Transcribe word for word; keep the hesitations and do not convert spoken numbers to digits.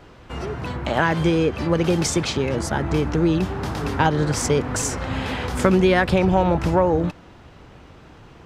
And I did, well, they gave me six years. I did three out of the six. From there, I came home on parole.